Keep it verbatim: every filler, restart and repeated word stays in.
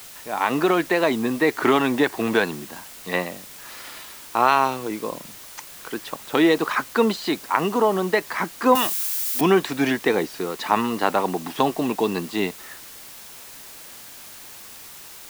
안 그럴 때가 있는데 그러는 게 봉변입니다. 예. 아, 이거 그렇죠. 저희 애도 가끔씩 안 그러는데 가끔 문을 두드릴 때가 있어요. 잠 자다가 뭐 무서운 꿈을 꿨는지